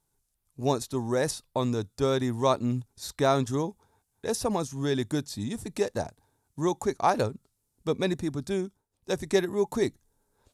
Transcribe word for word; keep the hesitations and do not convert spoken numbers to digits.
wants to rest on the dirty, rotten scoundrel. There's someone's really good to you. You forget that real quick. I don't, but many people do. They forget it real quick.